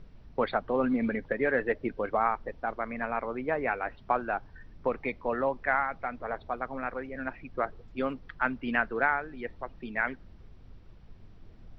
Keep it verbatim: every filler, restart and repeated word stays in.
pues a todo el miembro inferior, es decir, pues va a afectar también a la rodilla y a la espalda, porque coloca tanto a la espalda como a la rodilla en una situación antinatural, y esto al final